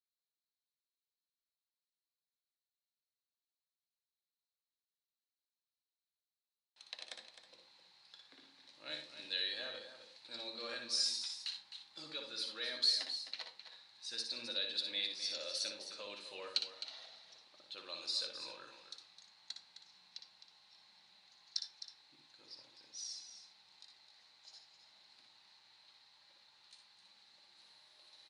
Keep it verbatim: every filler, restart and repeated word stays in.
Alright, and there you have it. Then we'll go ahead and hook up this ramps system that I just made uh, simple code for uh, to run the stepper motor. It goes like this.